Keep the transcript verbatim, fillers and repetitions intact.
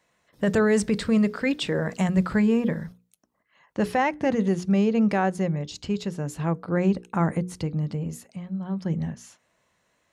that there is between the creature and the Creator. The fact that it is made in God's image teaches us how great are its dignities and loveliness.